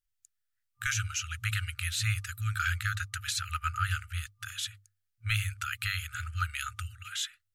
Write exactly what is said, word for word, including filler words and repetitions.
Kysymys oli pikemminkin siitä, kuinka hän käytettävissä olevan ajan viettäisi, mihin tai keihin hän voimiaan tuulaisi.